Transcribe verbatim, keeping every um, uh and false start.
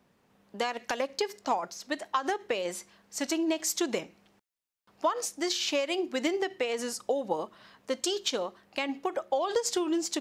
their collective thoughts with other pairs sitting next to them. Once this sharing within the pairs is over, the teacher can put all the students